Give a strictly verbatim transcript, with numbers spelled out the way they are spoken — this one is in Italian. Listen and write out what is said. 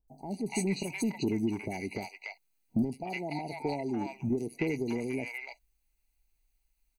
anche sulle infrastrutture di ricarica. Ne parla Marco Ali, direttore delle relazioni